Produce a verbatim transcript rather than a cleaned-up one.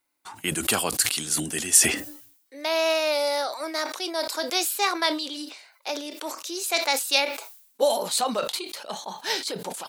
et de carottes qu'ils ont délaissées. Mais on a pris notre dessert, Mamie Lee. Elle est pour qui, cette assiette ? Oh, ça, ma petite, oh, c'est pour faire